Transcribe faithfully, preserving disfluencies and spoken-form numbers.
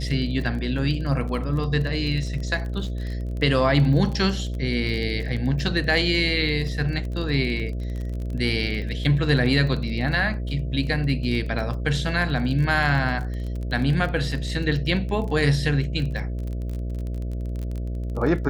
Sí, yo también lo vi, no recuerdo los detalles exactos, pero hay muchos, eh, hay muchos detalles, Ernesto, de, de, de ejemplos de la vida cotidiana que explican de que para dos personas la misma, la misma percepción del tiempo puede ser distinta. Oye,